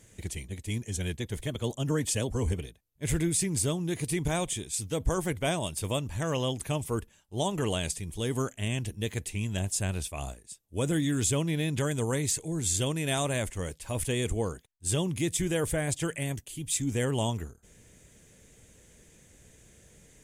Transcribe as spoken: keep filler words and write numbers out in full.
Nicotine. Nicotine is an addictive chemical. Underage sale prohibited. Introducing Zone Nicotine Pouches, the perfect balance of unparalleled comfort, longer-lasting flavor, and nicotine that satisfies. Whether you're zoning in during the race or zoning out after a tough day at work, Zone gets you there faster and keeps you there longer.